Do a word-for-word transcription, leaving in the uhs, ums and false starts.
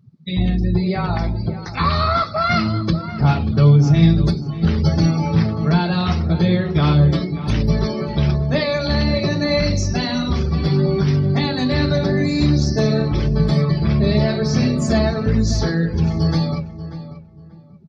into the yard. Caught those hens right off of their guard. They're laying eggs now, and they never roosted ever since that rooster